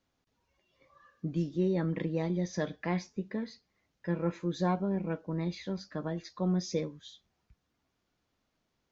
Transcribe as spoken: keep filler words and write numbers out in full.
Digué amb rialles sarcàstiques que refusava reconèixer els cavalls com a seus.